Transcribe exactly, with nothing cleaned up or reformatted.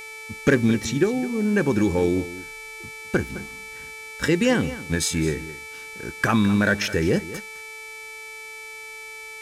První třídou nebo druhou? První. Très bien, monsieur. Kam račte jet?